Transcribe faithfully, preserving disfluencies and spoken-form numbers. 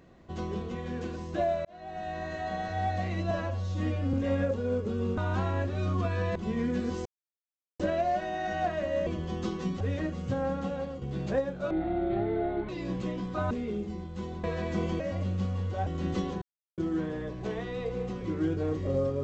The rhythm of